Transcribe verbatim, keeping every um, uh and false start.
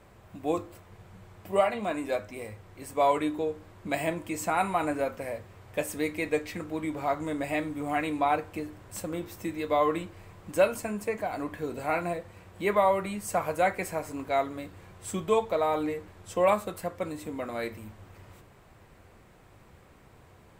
बहुत पुरानी मानी जाती है। इस बावड़ी को महम किसान माना जाता है। कस्बे के दक्षिण पूर्वी भाग में महम भिवानी मार्ग के समीप स्थित ये बावड़ी जल संचय का अनूठे उदाहरण है। ये बावड़ी शाहजहाँ के शासनकाल में सुदो कलाल ने सोलह सौ छप्पन ईस्वी में बनवाई थी।